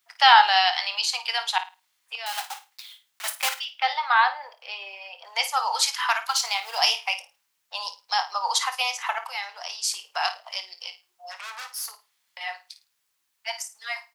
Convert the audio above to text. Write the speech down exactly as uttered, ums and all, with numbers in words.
اتفرجت على انيميشن كده مش عارفه ولا لا، بس كان بيتكلم عن إيه الناس ما بقوش يتحركوا عشان يعملوا اي حاجه، يعني ما, ما بقوش حرفيا يتحركوا يعملوا اي شيء بقى. الروبوتس